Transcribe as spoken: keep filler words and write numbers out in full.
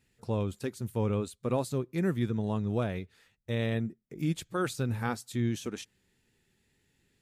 clothes, take some photos, but also interview them along the way. And each person has to sort of